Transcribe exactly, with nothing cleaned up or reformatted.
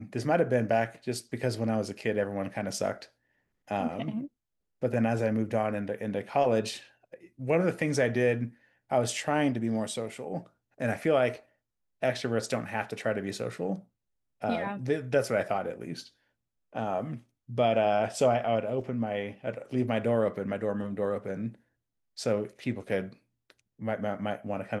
this might have been back just because when I was a kid, everyone kind of sucked. Um, Okay. but then as I moved on into into college, one of the things I did, I was trying to be more social, and I feel like extroverts don't have to try to be social. Uh, Yeah. th that's what I thought at least. Um, but uh, so I, I would open my, I'd leave my door open, my dorm room door open, so people could might might, might want to come